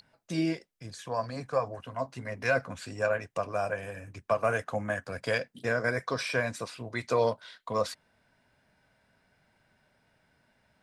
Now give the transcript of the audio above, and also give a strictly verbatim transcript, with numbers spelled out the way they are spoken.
Infatti il suo amico ha avuto un'ottima idea a consigliare di parlare, di parlare con me perché deve avere coscienza subito cosa